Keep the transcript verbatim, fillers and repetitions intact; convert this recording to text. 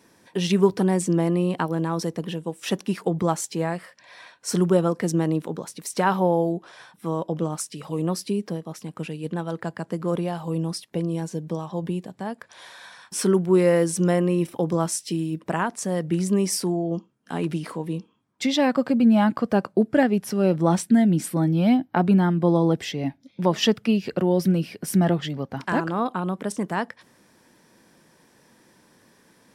životné zmeny, ale naozaj takže vo všetkých oblastiach sľubuje veľké zmeny v oblasti vzťahov, v oblasti hojnosti, to je vlastne akože jedna veľká kategória, hojnosť, peniaze, blahobyt a tak. Sľubuje zmeny v oblasti práce, biznisu aj výchovy. Čiže ako keby nejako tak upraviť svoje vlastné myslenie, aby nám bolo lepšie vo všetkých rôznych smeroch života. Tak? Áno, áno, presne tak.